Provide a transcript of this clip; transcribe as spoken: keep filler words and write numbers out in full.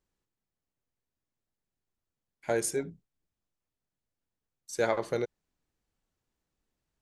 حاسب، سياحة وفنادق.